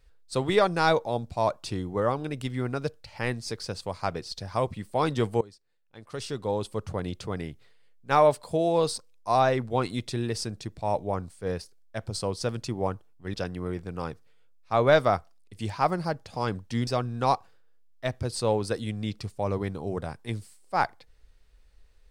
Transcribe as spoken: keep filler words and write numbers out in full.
So we are now on part two, where I'm going to give you another ten successful habits to help you find your voice and crush your goals for twenty twenty. Now, of course, I want you to listen to part one first, episode seventy-one, January the ninth. However, if you haven't had time, these are not episodes that you need to follow in order. In fact,